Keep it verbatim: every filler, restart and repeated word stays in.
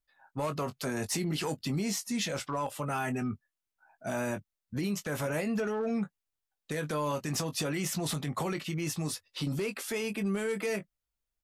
war dort äh, ziemlich optimistisch. Er sprach von einem äh, Wind der Veränderung, der da den Sozialismus und den Kollektivismus hinwegfegen möge.